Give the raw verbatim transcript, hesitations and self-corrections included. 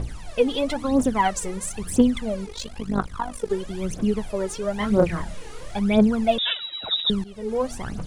In the intervals of absence, it seemed to him she could not possibly be as beautiful as he remembered her, and then when they seemed even more so.